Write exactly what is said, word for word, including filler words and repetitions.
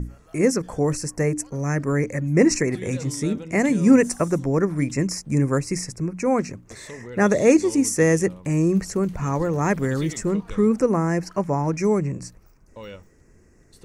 is, of course, the state's library administrative agency and a unit of the Board of Regents, University System of Georgia. Now, the agency says it aims to empower libraries to improve the lives of all Georgians.